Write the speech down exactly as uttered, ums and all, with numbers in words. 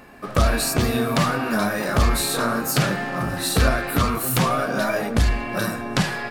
But it's need one night, I was trying to take my shot, come to fight like uh.